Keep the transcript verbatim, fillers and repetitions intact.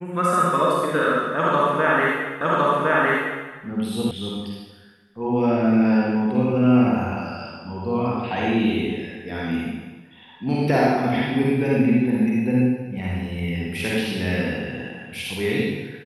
شوف مثلا خلاص كده هياخد أفضلية عليه، هياخد أفضلية عليه. لا بالظبط بالظبط. هو الموضوع ده موضوع حقيقي يعني ممتع، انا بحبه جدا جدا جدا يعني بشكل مش طبيعي.